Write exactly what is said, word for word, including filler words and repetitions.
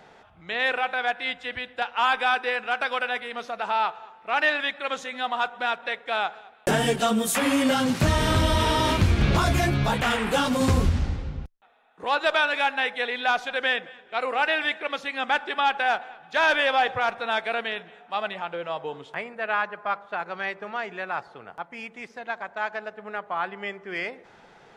මේ රට වැටිච්ච පිට ආගාදයෙන් රට ගොඩ නැගීම සඳහා රනිල් වික්‍රමසිංහ මහත්මයාත් එක්ක ජයගමු ශ්‍රී ලංකා මගෙන් පටන් ගමු රෝද බැඳ ගන්නයි කියලා ඉල්ලා සිටමින් කරු රනිල් වික්‍රමසිංහ මැතිතුමාට ජය වේවායි ප්‍රාර්ථනා කරමින් මම නිහඬ වෙනවා බොහොම. මහින්ද රාජපක්ෂ අගමැතිතුමා ඉල්ලලා අස්සුණා. අපි ඊට ඉස්සෙල්ලා කතා කරලා තිබුණා පාර්ලිමේන්තුවේ